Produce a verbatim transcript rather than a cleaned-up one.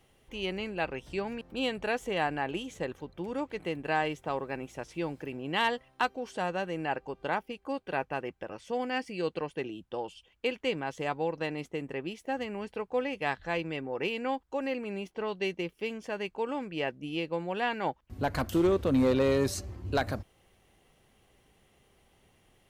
tiene en la región mientras se analiza el futuro que tendrá esta organización criminal acusada de narcotráfico, trata de personas y otros delitos. El tema se aborda en esta entrevista de nuestro colega Jaime Moreno con el ministro de Defensa de Colombia, Diego Molano. La captura de Otoniel es la captura